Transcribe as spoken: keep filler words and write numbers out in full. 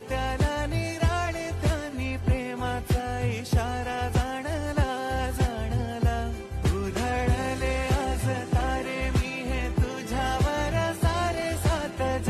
त्याला निराळे त्यांनी प्रेमाचा इशारा जाणला जाणला उधळले आज तारे मी हे तुझ्यावर सारे सात